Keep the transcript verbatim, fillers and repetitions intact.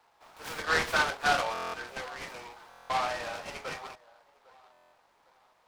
This is a great time to paddle, and there's no reason why uh, anybody wouldn't